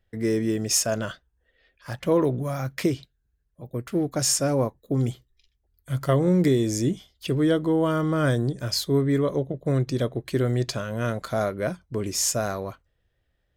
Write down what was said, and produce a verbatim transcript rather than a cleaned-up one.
g'ebyemisana ate olugwake okutuuka ssaawa kkumi. Akawungeezi kibuyaga ow'amaanyi asuubirwa okukuntira ku kilomita nga nkaaga buli ssaawa.